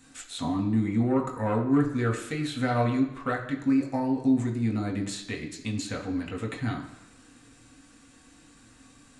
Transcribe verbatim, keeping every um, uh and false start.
saw in New York are worth their face value practically all over the United States in settlement of account.